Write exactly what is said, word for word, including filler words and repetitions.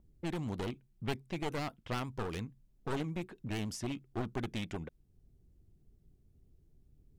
ഇരം മുതൽ വ്യക്തിഗത trampoline Olympic ഗെയിംസിൽ ഉൾപ്പെടുത്തിയിട്ടുണ്ട്.